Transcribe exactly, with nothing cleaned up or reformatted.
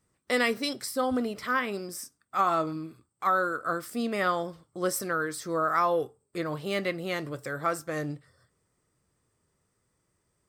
And I think so many times, um, our, our female listeners who are out, you know, hand in hand with their husband,